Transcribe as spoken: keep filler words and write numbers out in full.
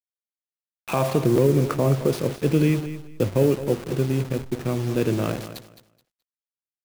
After the Roman conquest of Italy, the whole of Italy had become Latinized.